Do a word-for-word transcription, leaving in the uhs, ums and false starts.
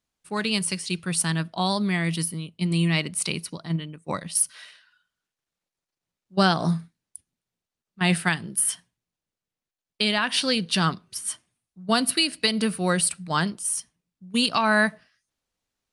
forty and sixty percent of all marriages in, in the United States will end in divorce. Well, my friends, it actually jumps. Once we've been divorced once, we are